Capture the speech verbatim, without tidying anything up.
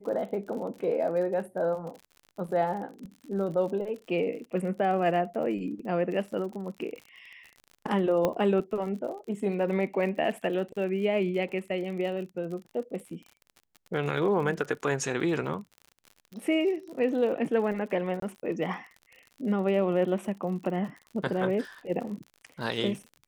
coraje como que haber gastado, o sea, lo doble, que pues no estaba barato, y haber gastado como que a lo, a lo tonto y sin darme cuenta hasta el otro día, y ya que se haya enviado el producto, pues sí. Pero en algún momento te pueden servir, ¿no? Sí, es lo, es lo bueno que al menos pues ya no voy a volverlos a comprar otra vez, pero Ahí, pues